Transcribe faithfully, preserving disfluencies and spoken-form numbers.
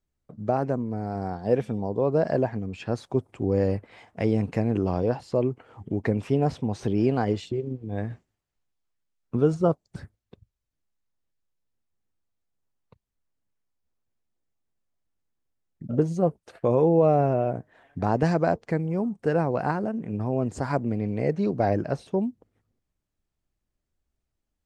بعد ما عرف الموضوع ده قال احنا مش هسكت وايا كان اللي هيحصل. وكان في ناس مصريين عايشين. بالظبط. بالظبط فهو بعدها بقى بكام يوم طلع واعلن ان هو انسحب من النادي وباع الاسهم.